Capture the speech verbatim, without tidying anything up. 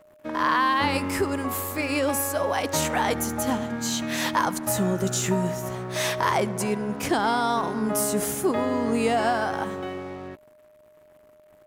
I couldn't feel, so I tried to touch. I've told the truth, I didn't come to fool ya.